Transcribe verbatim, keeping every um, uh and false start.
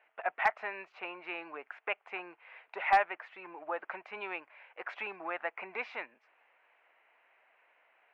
patterns changing. We're expecting to have extreme weather, continuing extreme weather conditions.